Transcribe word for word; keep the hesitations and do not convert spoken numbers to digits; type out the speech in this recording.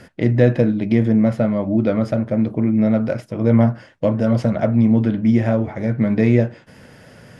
ايه الداتا اللي جيفن مثلا موجوده مثلا، الكلام ده كله، ان انا ابدا استخدمها وابدا مثلا ابني موديل بيها وحاجات من دي.